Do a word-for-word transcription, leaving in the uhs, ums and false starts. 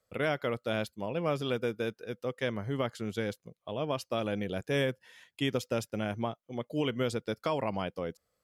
reagoida tähän, sitten mä olin vaan silleen, että, että, että, että okei, mä hyväksyn sen, ja sitten aloin vastailemaan niille, että hei, kiitos tästä näin. Mä, mä kuulin myös, että, että kauramaito